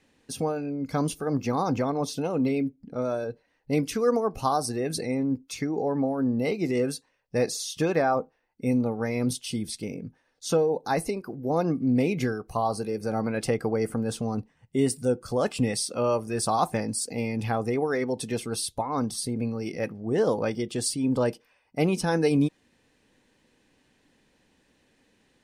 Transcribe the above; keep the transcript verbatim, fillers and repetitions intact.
This one comes from John. John wants to know, name uh, name two or more positives and two or more negatives that stood out in the Rams-Chiefs game. So I think one major positive that I'm going to take away from this one is the clutchness of this offense and how they were able to just respond seemingly at will. Like, it just seemed like anytime they need